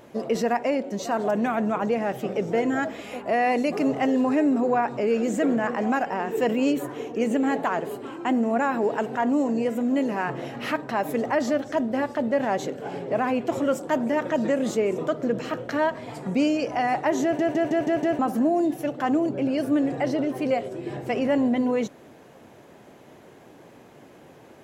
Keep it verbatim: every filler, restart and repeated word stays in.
الإجراءات إن شاء الله نعلن عليها في إبانها، لكن المهم هو يلزمنا المرأة في الريف يلزمها تعرف أنه راهو القانون يضمن لها حقها في الأجر قدها قد الراجل، راهي تخلص قدها قد الرجال، تطلب حقها بأجر مضمون في القانون اللي يضمن الأجر الفلاحي. فإذا من وجه